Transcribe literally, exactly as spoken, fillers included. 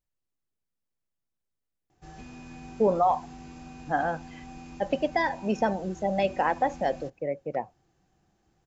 Kuno. Heeh. Tapi kita bisa bisa naik ke atas nggak tuh kira-kira?